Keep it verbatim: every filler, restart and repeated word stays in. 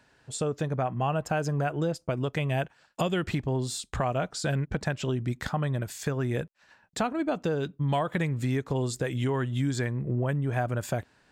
So think about monetizing that list by looking at other people's products and potentially becoming an affiliate. Talk to me about the marketing vehicles that you're using when you have an effect.